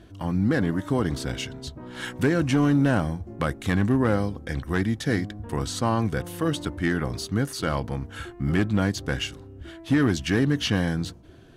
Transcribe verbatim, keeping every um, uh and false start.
on many recording sessions. They are joined now by Kenny Burrell and Grady Tate for a song that first appeared on Smith's album, Midnight Special. Here is Jay McShann's